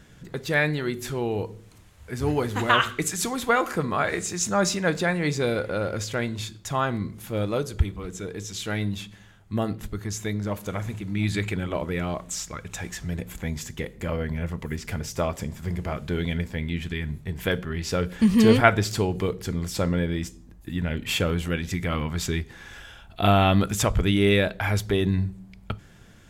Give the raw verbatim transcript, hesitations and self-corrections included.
A January tour is always welcome. it's it's always welcome. I, it's it's nice, you know. January's a, a, a strange time for loads of people. It's a it's a strange month because things often, I think in music and a lot of the arts, like it takes a minute for things to get going and everybody's kind of starting to think about doing anything usually in, in February. So mm-hmm. to have had this tour booked and so many of these, you know, shows ready to go, obviously, um, at the top of the year has been a